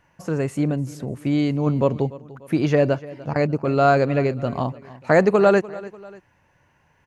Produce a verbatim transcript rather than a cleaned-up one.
مصر زي سيمنز، وفي نون برضو، في اجاده. الحاجات دي كلها جميله جدا. اه الحاجات دي كلها